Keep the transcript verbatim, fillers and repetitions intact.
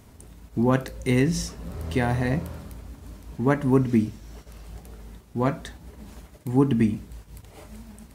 what is क्या है, what would be, what would be,